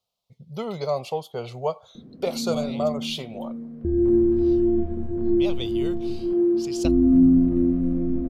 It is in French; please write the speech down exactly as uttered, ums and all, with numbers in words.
deux grandes choses que je vois personnellement là, chez moi. Là. Merveilleux. C'est ça.